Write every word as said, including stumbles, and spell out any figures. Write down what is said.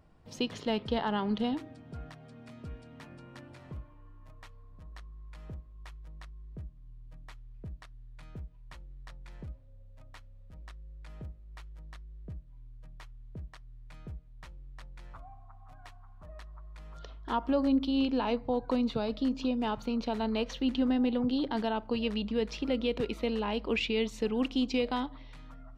Six lakh के around है। आप लोग इनकी लाइव वॉक को एंजॉय कीजिए। मैं आपसे इंशाल्लाह नेक्स्ट वीडियो में मिलूँगी। अगर आपको ये वीडियो अच्छी लगी है तो इसे लाइक और शेयर ज़रूर कीजिएगा।